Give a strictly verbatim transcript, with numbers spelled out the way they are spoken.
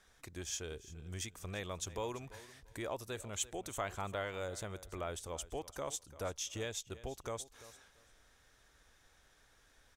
Dus uh, muziek van Nederlandse bodem. Dan kun je altijd even naar Spotify gaan. Daar uh, zijn we te beluisteren als podcast. Dutch Jazz, de podcast.